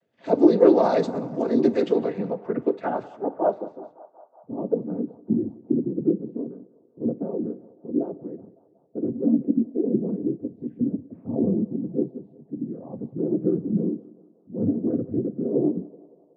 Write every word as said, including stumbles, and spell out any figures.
heavily relies on one individual to handle critical tasks or processes. And oftentimes, it is going to be the business owner, or the founder, or the operator. But it really could be anyone in a position of power within the business. It could be your office manager who knows when and where to pay the bills,